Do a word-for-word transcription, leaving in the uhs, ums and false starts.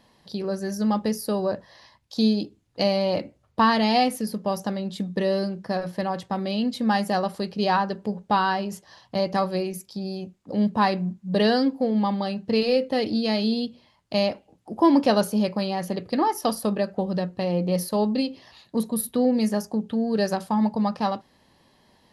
aquilo. Às vezes uma pessoa que é, parece supostamente branca fenotipamente, mas ela foi criada por pais, é, talvez que um pai branco, uma mãe preta, e aí é, como que ela se reconhece ali? Porque não é só sobre a cor da pele, é sobre os costumes, as culturas, a forma como aquela